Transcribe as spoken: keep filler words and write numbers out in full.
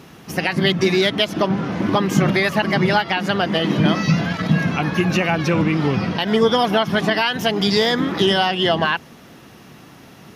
Aquesta casa bé et diria que és com, com sortir de Cercavila a casa mateix, no? Amb quins gegants heu vingut? Hem vingut amb els nostres gegants, en Guillem i la Guiomar.